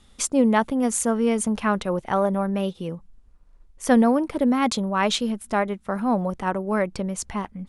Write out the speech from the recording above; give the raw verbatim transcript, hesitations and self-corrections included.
She knew nothing of Sylvia's encounter with Eleanor Mayhew, so no one could imagine why she had started for home without a word to Miss Patten.